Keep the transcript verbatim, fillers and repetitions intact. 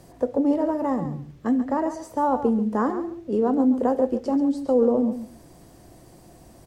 De com era de gran. Encara s'estava pintant i vam entrar trepitjant uns taulons.